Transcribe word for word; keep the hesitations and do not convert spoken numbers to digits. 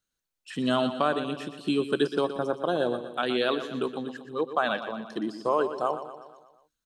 Tinha um parente que ofereceu a casa pra ela. Aí ela estendeu o convite pro meu pai, né? Que ela não queria ir só e tal.